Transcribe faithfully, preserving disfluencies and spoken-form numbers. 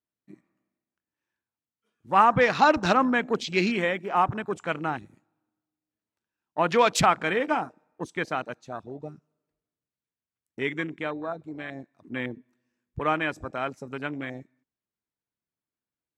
वहां पे हर धर्म में कुछ यही है कि आपने कुछ करना है और जो अच्छा करेगा उसके साथ अच्छा होगा। एक दिन क्या हुआ कि मैं अपने पुराने अस्पताल सफदरजंग में